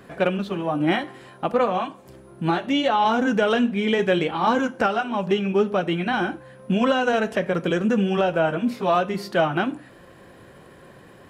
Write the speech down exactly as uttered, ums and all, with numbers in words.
சக்கரம்னு சொல்லுவாங்க. அப்புறம் மதி ஆறு தளம் கீழே தள்ளி, ஆறு தளம் அப்படிங்கும்போது பார்த்தீங்கன்னா மூலாதார சக்கரத்திலிருந்து மூலாதாரம், சுவாதிஷ்டானம்,